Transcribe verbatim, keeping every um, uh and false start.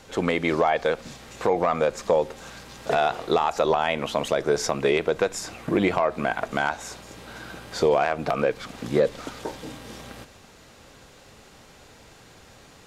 to maybe write a program that's called uh, last a line or something like this someday, but that's really hard math, math. So I haven't done that yet.